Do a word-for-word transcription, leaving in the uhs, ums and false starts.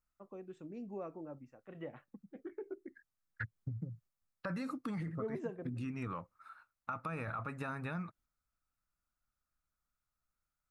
Aku itu seminggu aku nggak bisa kerja. Tadi aku punya Nggak bisa hipotesis kerja. begini loh. Apa ya? Apa jangan-jangan